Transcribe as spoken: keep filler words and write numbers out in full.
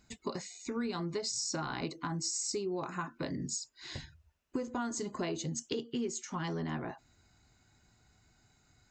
put a three on this side and see what happens. With balancing equations, it is trial and error.